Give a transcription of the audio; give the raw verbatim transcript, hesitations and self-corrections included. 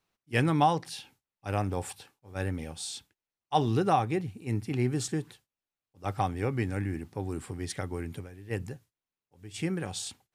Gjennom alt har han lovt å være med oss, alle dager inntil livets slutt, og da kan vi jo begynne å lure på hvorfor vi skal gå rundt og være redde og bekymre oss.